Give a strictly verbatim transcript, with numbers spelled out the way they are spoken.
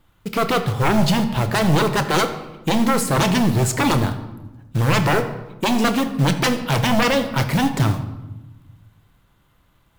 ᱴᱤᱠᱮᱴᱮᱰ home gym ᱯᱷᱟᱸᱠᱟ ᱧᱮᱞ ᱠᱟᱛᱮ ᱤᱧ ᱫᱚ ᱥᱟᱹᱨᱤᱜᱤᱧ ᱨᱟᱹᱥᱠᱟᱹ ᱞᱮᱱᱟ᱾ ᱱᱚᱣᱟ ᱫᱚ ᱤᱧ ᱞᱟᱹᱜᱤᱫ ᱢᱤᱫᱴᱟᱝ ᱟᱹᱰᱤ ᱢᱟᱨᱟᱝ ᱟᱹᱠᱷᱨᱤᱧ ᱴᱷᱟᱶ᱾